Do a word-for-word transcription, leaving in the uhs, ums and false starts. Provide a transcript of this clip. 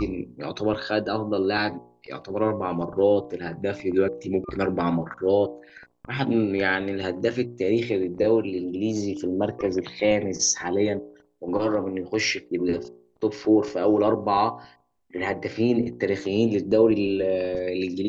يعتبر خد افضل لاعب يعتبر اربع مرات، الهداف دلوقتي ممكن اربع مرات. واحد من- يعني الهداف التاريخي للدوري الانجليزي في المركز الخامس حاليا، وجرب انه يخش في يبقى في توب فور في اول اربعه للهدافين التاريخيين للدوري ال- الانجليزي.